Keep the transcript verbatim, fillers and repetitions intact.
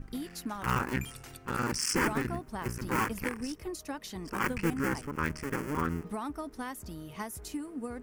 Each model, uh, it's, uh, seven. Bronchoplasty is the reconstruction of the windpipe. Bronchoplasty has two words.